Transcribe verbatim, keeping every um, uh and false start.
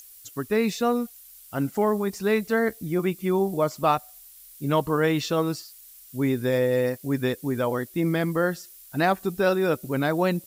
transportation, and four weeks later, U B Q was back in operations with uh, with the, with our team members. And I have to tell you that when I went